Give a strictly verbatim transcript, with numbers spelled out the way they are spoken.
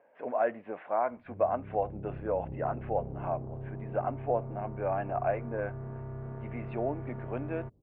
Um all diese Fragen zu beantworten, dass wir auch die Antworten haben. Und für diese Antworten haben wir eine eigene Division gegründet.